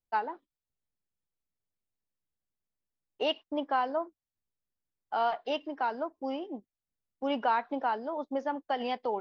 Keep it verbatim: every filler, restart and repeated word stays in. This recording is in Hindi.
काला। एक निकालो। अ, एक निकाल लो, पूरी पूरी गांठ निकाल लो, उसमें से हम कलियां तोड़